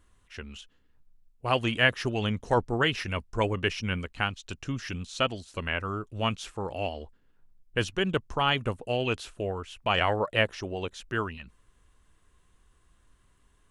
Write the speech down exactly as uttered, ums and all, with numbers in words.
while the actual incorporation of prohibition in the Constitution settles the matter once for all, has been deprived of all its force by our actual experience.